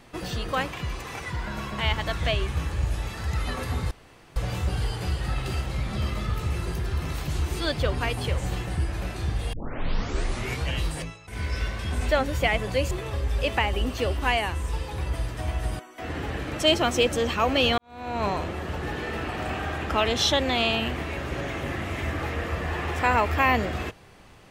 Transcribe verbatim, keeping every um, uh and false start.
奇怪，哎，他的背。四十九块九。这种是小孩子最一百零九块啊。这一双鞋子好美哦 ，collection 呢，超好看。